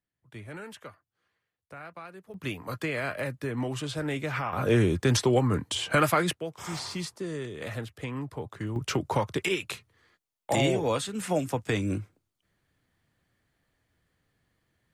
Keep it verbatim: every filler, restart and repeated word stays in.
det, han ønsker. Der er bare det problem, og det er, at øh, Moses han ikke har øh, den store mønt. Han har faktisk brugt de sidste af hans penge på at købe to kogte æg. Det er og... jo også en form for penge.